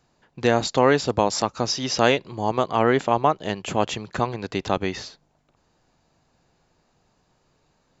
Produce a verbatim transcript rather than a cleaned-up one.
There are stories about Sarkasi Said, Muhammad Ariff Ahmad, and Chua Chim Kang in the database.